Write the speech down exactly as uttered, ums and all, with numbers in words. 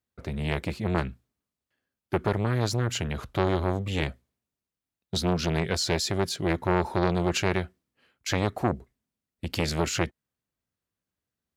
ніяких імен. Тепер має значення, хто його вб'є. Знуджений есесівець, у якого холоне вечеря, чи Якуб, який звершить